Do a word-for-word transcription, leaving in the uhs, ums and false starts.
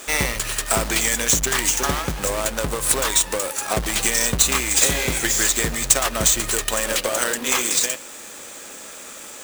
I be in the streets, no I never flex, but I be getting cheese. Freak bitch gave me top, now she complaining about her knees.